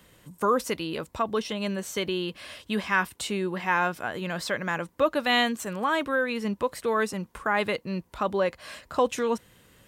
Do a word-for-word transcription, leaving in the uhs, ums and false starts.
diversity of publishing in the city. You have to have, uh, you know, a certain amount of book events and libraries and bookstores and private and public cultural